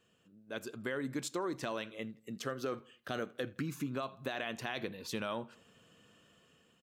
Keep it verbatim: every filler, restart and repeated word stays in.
That's a very good storytelling in, in terms of kind of beefing up that antagonist, you know?